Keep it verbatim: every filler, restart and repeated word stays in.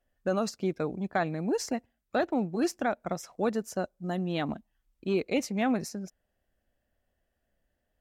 доносят какие-то уникальные мысли, поэтому быстро расходятся на мемы. И эти мемы действительно